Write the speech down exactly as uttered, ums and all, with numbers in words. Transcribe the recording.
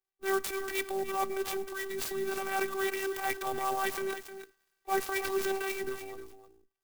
There are two people you have mentioned previously that have had a great impact on my life, and my friend who's in the